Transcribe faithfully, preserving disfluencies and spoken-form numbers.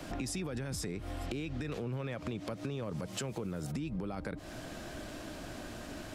इसी वजह से एक दिन उन्होंने अपनी पत्नी और बच्चों को नजदीक बुलाकर